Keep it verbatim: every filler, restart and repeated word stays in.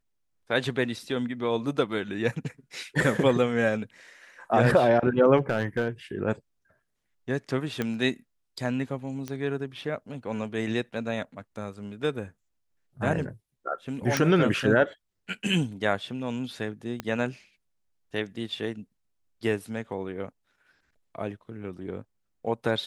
Sadece ben istiyorum gibi oldu da böyle yani. Yapalım yani. Ya, Ay- ş- Ayarlayalım kanka şeyler. ya tabii şimdi kendi kafamıza göre de bir şey yapmak. Onu belli etmeden yapmak lazım bir de de. Yani Aynen. şimdi onun Düşündün mü bir zaten şeyler? ya şimdi onun sevdiği genel sevdiği şey gezmek oluyor. Alkol oluyor. O tarz